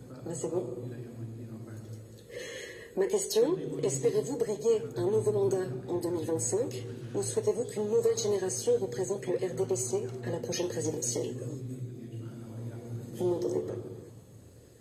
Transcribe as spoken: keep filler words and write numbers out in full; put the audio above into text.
Mais c'est bon. Ma question, espérez-vous briguer un nouveau mandat en deux mille vingt-cinq ou souhaitez-vous qu'une nouvelle génération représente le R D P C à la prochaine présidentielle? Vous ne m'entendez pas.